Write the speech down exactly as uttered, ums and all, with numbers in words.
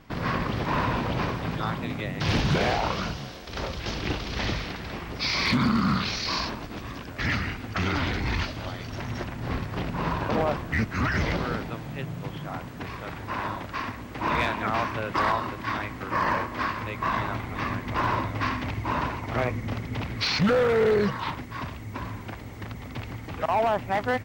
I'm not gonna get any. What? Over the pistol shots. Again, they're all the, they're all the snipers. They can up from like. Snake! They're all our snipers?